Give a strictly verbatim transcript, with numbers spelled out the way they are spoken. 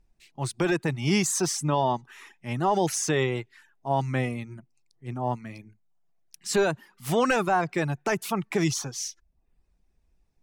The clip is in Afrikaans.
Ons bid dit in Jesus naam en almal sê amen en amen. So wonderwerke in 'n tyd van krisis.